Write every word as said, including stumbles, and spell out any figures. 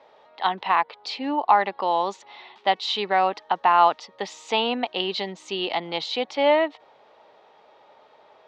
to unpack two articles that she wrote about the same agency initiative.